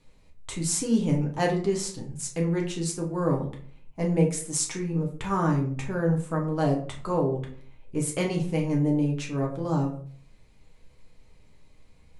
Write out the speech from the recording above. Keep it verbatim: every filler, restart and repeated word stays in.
To see him at a distance enriches the world and makes the stream of time turn from lead to gold, is anything in the nature of love.